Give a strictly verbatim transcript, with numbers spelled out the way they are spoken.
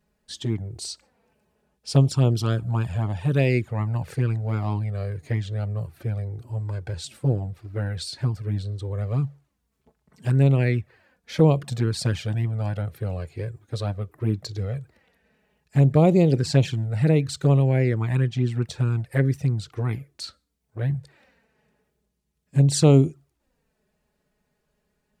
students. Sometimes I might have a headache or I'm not feeling well, you know, occasionally I'm not feeling on my best form for various health reasons or whatever. And then I show up to do a session even though I don't feel like it because I've agreed to do it. And by the end of the session, the headache's gone away and my energy's returned. Everything's great, right? And so